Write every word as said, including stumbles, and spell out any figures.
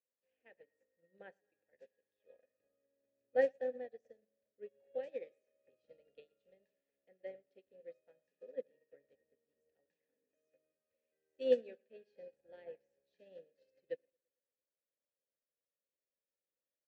Habits must be part of the cure. Lifestyle medicine requires patient engagement and them taking responsibility for their disease outcomes. Seeing your patients' lives change to the